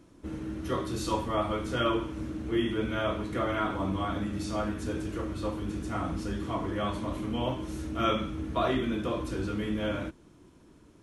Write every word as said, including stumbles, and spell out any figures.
Dropped us off at our hotel. We even uh, was going out one night and he decided to, to drop us off into town, so you can't really ask much for more. Um, but even the doctors, I mean, uh,